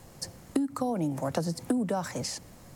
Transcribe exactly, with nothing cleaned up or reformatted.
u koning wordt, dat het uw dag is.